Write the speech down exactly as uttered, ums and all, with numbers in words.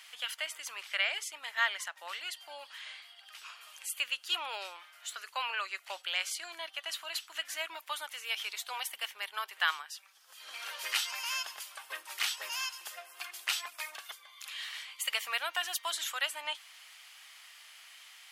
για αυτές τις μικρές ή μεγάλες απώλειες που στη δική μου, στο δικό μου λογικό πλαίσιο είναι αρκετές φορές που δεν ξέρουμε πώς να τις διαχειριστούμε στην καθημερινότητά μας. Στην καθημερινότητά σας πόσες φορές δεν έχει